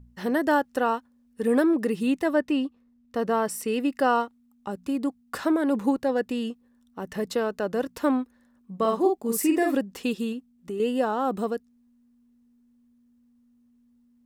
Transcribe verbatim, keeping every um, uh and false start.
धनदात्रा ऋणं गृहीतवती तदा सेविका अतिदुःखम् अनुभूतवती, अथ च तदर्थं बहुकुसीदवृद्धिः देया अभवत्।